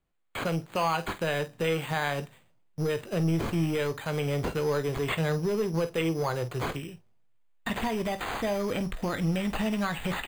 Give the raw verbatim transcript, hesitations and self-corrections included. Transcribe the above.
some thoughts that they had with a new C E O coming into the organization and really what they wanted to see. I tell you, that's so important. Maintaining our history